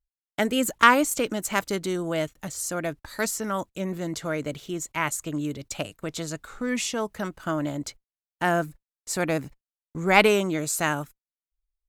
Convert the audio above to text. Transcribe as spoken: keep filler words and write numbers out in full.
And these I statements have to do with a sort of personal inventory that he's asking you to take, which is a crucial component of sort of readying yourself